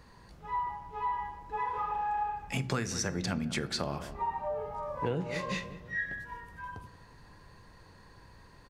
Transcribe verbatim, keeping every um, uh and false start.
He plays this every time he jerks off. Really?